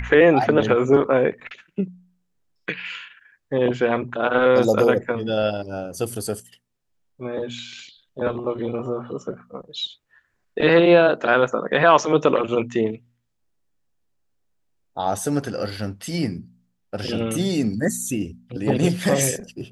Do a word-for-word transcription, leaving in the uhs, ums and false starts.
فين فين عادي. الهزوء؟ ماشي يا عم، تعالى يلا دورك أسألك أنا. كده، صفر صفر. ماشي يلا بينا، صفر صفر. ماشي. إيه هي تعالى أسألك، إيه هي عاصمة الأرجنتين؟ عاصمة الأرجنتين؟ مم. أرجنتين ميسي، ليونيل ميسي.